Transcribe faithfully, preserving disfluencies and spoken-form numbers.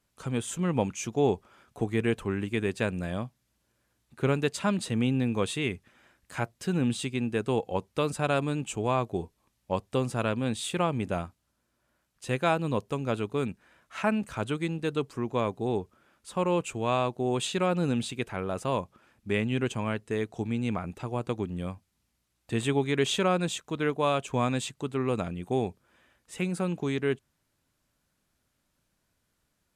하며 숨을 멈추고 고개를 돌리게 되지 않나요? 그런데 참 재미있는 것이 같은 음식인데도 어떤 사람은 좋아하고 어떤 사람은 싫어합니다. 제가 아는 어떤 가족은 한 가족인데도 불구하고 서로 좋아하고 싫어하는 음식이 달라서 메뉴를 정할 때 고민이 많다고 하더군요. 돼지고기를 싫어하는 식구들과 좋아하는 식구들로 나뉘고 생선구이를